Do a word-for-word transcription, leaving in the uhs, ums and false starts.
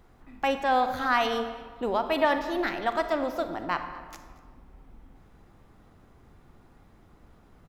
ไปเจอใครหรือว่าไปเดินที่ไหนเราก็จะรู้สึกเหมือนแบบ